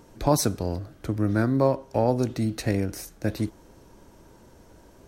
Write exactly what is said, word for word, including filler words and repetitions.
possible to remember all the details that he